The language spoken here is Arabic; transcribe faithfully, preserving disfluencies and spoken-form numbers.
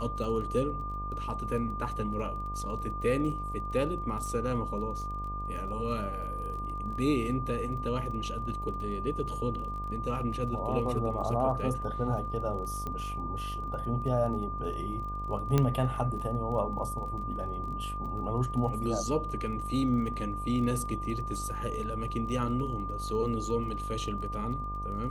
سقطت اول ترم اتحط تاني تحت المراقبه، سقطت التاني في التالت مع السلامه خلاص. يعني هو ليه انت انت واحد مش قد الكليه ليه تدخلها؟ انت واحد مش قد اه الكليه مش قد برضه انا المذاكره اعرف ناس بتاعتها. داخلينها كده، بس مش مش داخلين فيها يعني بايه، واخدين مكان حد تاني هو اصلا المفروض يعني مش ملوش طموح فيها. بالظبط، كان في كان في ناس كتير تستحق الاماكن دي عنهم، بس هو النظام الفاشل بتاعنا تمام